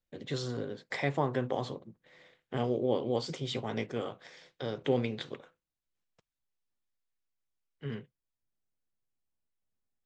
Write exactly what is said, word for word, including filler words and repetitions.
就是开放跟保守的。嗯、呃，我我我是挺喜欢那个呃多民族的。嗯。